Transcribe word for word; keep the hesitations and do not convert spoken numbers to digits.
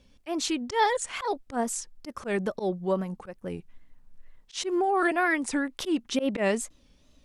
"And she does help us," declared the old woman quickly. "She more 'n earns her keep, Jabez.